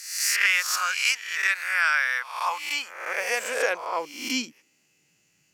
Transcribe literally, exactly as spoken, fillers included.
Jeg træder ind i den her øh, parodi. Jeg synes, det er en parodi.